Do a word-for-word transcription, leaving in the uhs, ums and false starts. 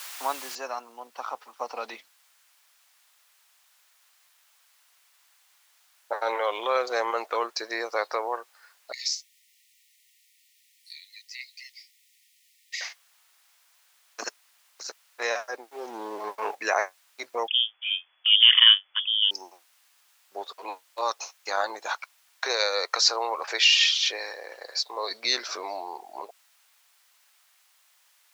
مهندس زياد عن المنتخب في الفترة دي؟ يعني والله زي ما انت قلت دي تعتبر احسن يعني لعيبة بطولات، يعني تحقيق كأس الأمم. مفيش اسمه جيل في